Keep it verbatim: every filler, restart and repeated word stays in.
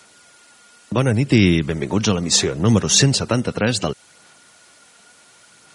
Bona nit i benvinguts a l'emissió número cent setanta-tres del